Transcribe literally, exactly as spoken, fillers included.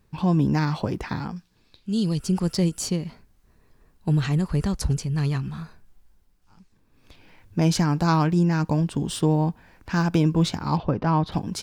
然后米娜回他，你以为经过这一切我们还能回到从前那样吗？没想到丽娜公主说她并不想要回到从前，